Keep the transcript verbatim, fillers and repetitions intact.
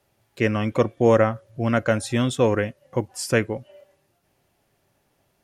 que no incorpora una canción sobre Otsego.